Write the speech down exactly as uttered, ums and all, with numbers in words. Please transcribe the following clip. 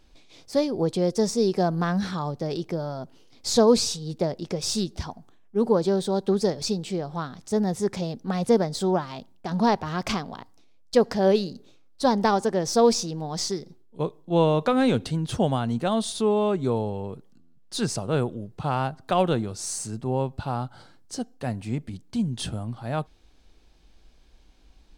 所以我觉得这是一个蛮好的一个收习的一个系统。如果就是说读者有兴趣的话，真的是可以买这本书来赶快把它看完，就可以赚到这个收习模式。我我刚刚有听错吗？你刚刚说有至少都有 百分之五， 高的有百分之十多，这感觉比定存还要